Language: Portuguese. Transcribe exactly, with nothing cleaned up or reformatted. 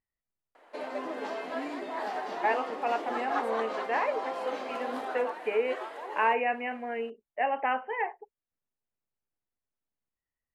Aí ela foi falar com a minha mãe, disse, ai, a sua filha não sei o quê. Aí a minha mãe, ela tava certa.